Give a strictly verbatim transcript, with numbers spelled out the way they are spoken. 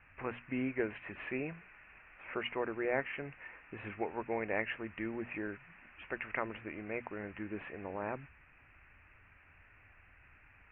plus B goes to C. First order reaction. This is what we're going to actually do with your spectrophotometers that you make. We're going to do this in the lab.